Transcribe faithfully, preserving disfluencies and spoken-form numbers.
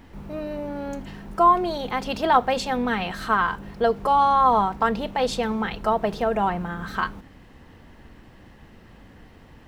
อืมก็มีอาทิตย์ที่เราไปเชียงใหม่ค่ะแล้วก็ตอนที่ไปเชียงใหม่ก็ไปเที่ยวดอยมาค่ะ